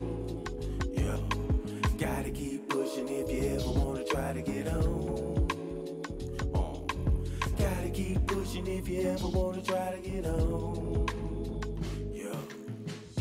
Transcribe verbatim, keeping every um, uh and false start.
Yeah, gotta keep pushing if you ever wanna try to get on. Uh, gotta keep pushing if you ever wanna try to get on.